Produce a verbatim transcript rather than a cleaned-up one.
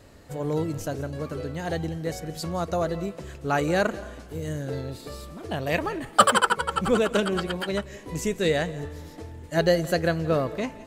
Follow Instagram gue tentunya, ada di link deskripsi semua atau ada di layar eh, mana layar mana? Gue gak tahu dulu juga, pokoknya di situ ya. Ada Instagram gue, oke? Okay?